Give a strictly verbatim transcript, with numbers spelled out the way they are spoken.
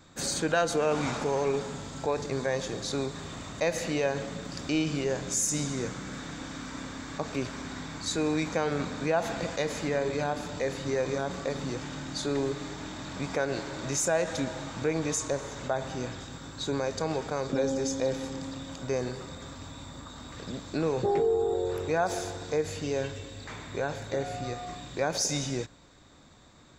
So that's what we call chord inversion. So F here, A here, C here. Okay, so we can we have F here, we have F here, we have F here. So we can decide to bring this F back here. So my thumb will come and press this F. Then no, we have F here, we have F here, we have C here.